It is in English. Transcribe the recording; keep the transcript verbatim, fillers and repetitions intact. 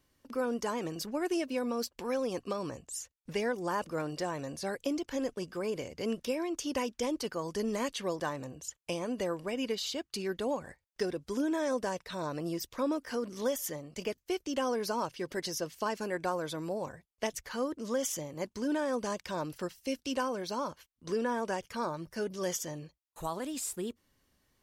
Lab-grown diamonds worthy of your most brilliant moments. Their lab-grown diamonds are independently graded and guaranteed identical to natural diamonds, and they're ready to ship to your door. Go to Blue Nile dot com and use promo code LISTEN to get fifty dollars off your purchase of five hundred dollars or more. That's code LISTEN at Blue Nile dot com for fifty dollars off. Blue Nile dot com, code LISTEN. Quality sleep